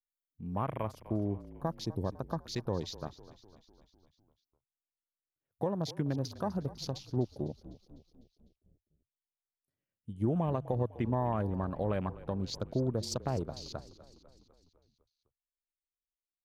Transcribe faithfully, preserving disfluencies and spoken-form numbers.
Marraskuu kaksituhattakaksitoista. kolmaskymmeneskahdeksas luku. Jumala kohotti maailman olemattomista kuudessa päivässä.